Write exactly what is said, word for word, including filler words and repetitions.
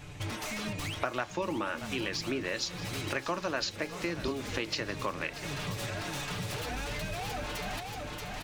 Per la forma i les mides, recorda l'aspecte d'un fetge de corder.